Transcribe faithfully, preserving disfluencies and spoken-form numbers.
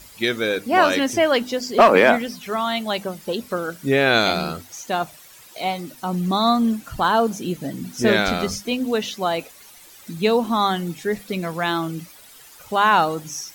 give it. Yeah, like, I was gonna say like just oh, yeah. you're just drawing like a vapor. Yeah. And stuff, and among clouds even. So yeah. to distinguish like Johann drifting around clouds